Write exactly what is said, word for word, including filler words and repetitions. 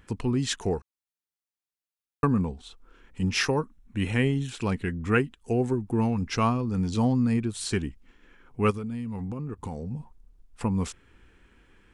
the police corps. Criminals, in short, behaves like a great overgrown child in his own native city, where the name of Bundercombe, from the